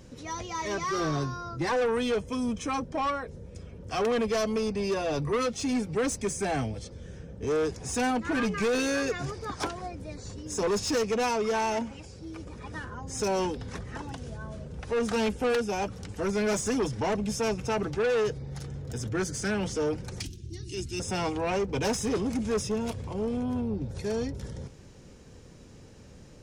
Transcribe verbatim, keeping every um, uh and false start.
Yo, yo, at yo. the Galleria food truck part. I went and got me the uh, grilled cheese brisket sandwich. It sounds pretty good. So let's check it out, y'all. So first thing first, I first thing I see was barbecue sauce on top of the bread. It's a brisket sandwich, so it just sounds right. But that's it. Look at this, y'all. Oh, okay.